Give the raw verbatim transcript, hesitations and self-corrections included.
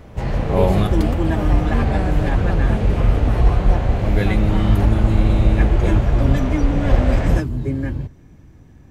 Oo nga. Magaling ano ni... Tulad yung mga din na